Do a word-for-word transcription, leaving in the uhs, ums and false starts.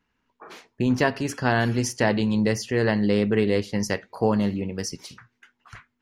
Pinchak is currently studying Industrial and Labor Relations at Cornell University.